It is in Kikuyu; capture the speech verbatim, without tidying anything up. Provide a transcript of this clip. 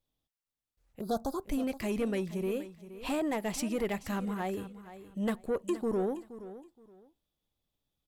Gatagatĩ-inĩ ka irĩma igĩrĩ hena gacigĩrĩra ka maĩ, nakuo igũrũ